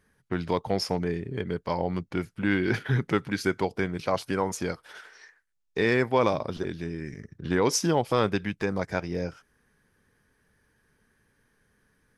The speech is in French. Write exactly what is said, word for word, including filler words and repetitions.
que je dois consommer et mes parents ne peuvent plus, ne peuvent plus supporter mes charges financières. Et voilà, j'ai j'ai- j'ai aussi enfin débuté ma carrière.